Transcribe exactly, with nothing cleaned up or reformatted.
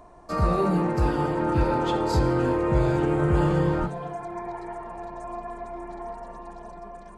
Going down, yeah, just turn it right around.